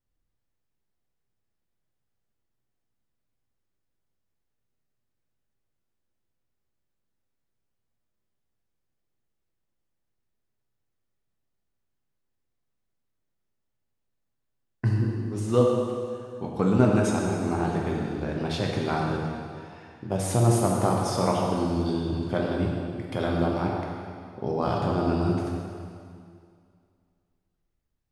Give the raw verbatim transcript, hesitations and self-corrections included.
بالضبط، وكلّنا بنسعى إن إحنا نعالج ال المشاكل اللي عندنا، بس أنا استمتعت الصراحة بالمكالمة دي، بالكلام ده معاك، وأتمنى إنها تت